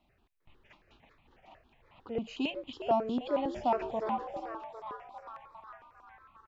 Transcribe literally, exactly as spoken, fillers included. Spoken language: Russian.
включи исполнителя сакура